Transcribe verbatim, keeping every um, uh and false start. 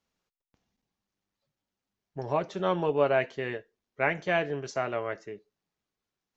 موهاتونم مبارکه، رنگ کردین به سلامتی.